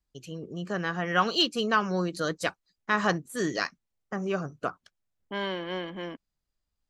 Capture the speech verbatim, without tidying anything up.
你听，你可能很容易听到母语者讲，它很自然，但是又很短。嗯嗯嗯。